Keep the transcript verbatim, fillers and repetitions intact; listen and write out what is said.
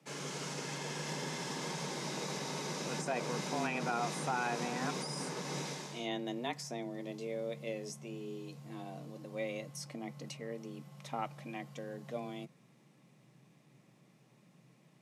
Looks like we're pulling about five amps. And the next thing we're going to do is the, uh, with the way it's connected here, the top connector going